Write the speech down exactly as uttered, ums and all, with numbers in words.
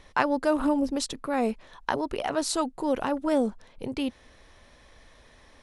I will go home with Mister Grey. I will be ever so good. I will, indeed.